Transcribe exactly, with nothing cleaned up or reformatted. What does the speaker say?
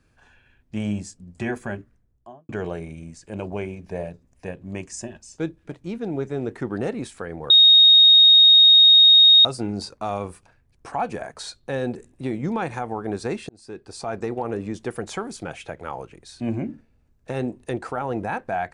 these different underlays in a way that, that makes sense. But, but even within the Kubernetes framework, dozens of projects, and you, you might have organizations that decide they want to use different service mesh technologies. Mm-hmm. and, and corralling that back